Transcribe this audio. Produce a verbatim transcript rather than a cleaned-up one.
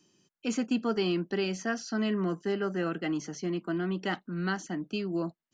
Ese tipo de empresas son el modelo de organización económica más antiguo.